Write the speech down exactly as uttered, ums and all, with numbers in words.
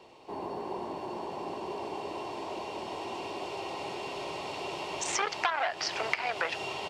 Sid Barrett from Cambridge.